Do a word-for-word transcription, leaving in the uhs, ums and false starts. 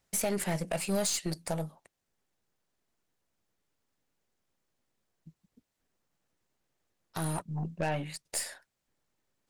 يعني فهتبقى في وش من الطلبة. اه برايفت.